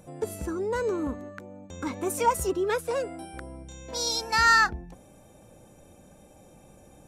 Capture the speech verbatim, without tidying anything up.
そんなの私は知りません。みんな